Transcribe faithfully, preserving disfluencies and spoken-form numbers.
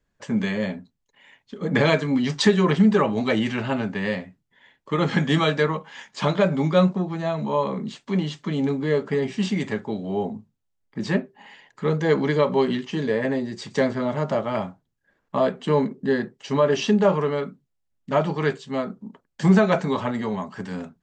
같은데 내가 좀 육체적으로 힘들어. 뭔가 일을 하는데. 그러면 네 말대로 잠깐 눈 감고 그냥 뭐 십 분, 이십 분 있는 게 그냥 휴식이 될 거고. 그치? 그런데 우리가 뭐 일주일 내내 이제 직장 생활 하다가 아, 좀 이제 주말에 쉰다 그러면 나도 그랬지만 등산 같은 거 가는 경우 많거든.